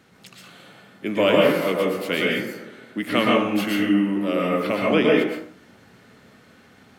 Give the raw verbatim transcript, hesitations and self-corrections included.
In life of faith, we come to uh, come late.